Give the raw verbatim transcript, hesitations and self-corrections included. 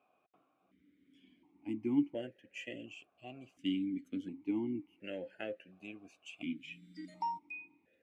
I don't want to change anything because I don't know how to deal with change.